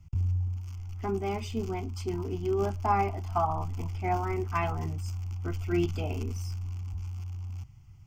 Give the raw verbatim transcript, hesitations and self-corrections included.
From there she went to Ulithi Atoll in Caroline Islands for three days.